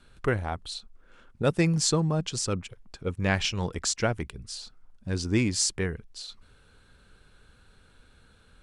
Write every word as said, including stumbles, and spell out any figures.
Perhaps nothing so much a subject of national extravagance as these spirits.